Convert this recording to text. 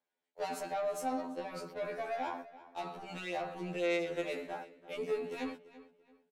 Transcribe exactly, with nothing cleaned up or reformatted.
Quan s'acaba el salt, llavors et pots recarregar el punt de, el punt de, de venda. E intentem